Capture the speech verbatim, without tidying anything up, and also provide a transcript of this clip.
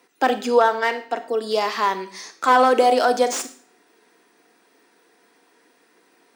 perjuangan perkuliahan. Kalau dari Ojan